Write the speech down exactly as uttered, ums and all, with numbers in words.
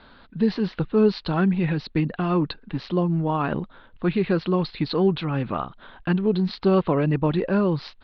This is the first time he has been out this long while, for he has lost his old driver, and wouldn't stir for anybody else.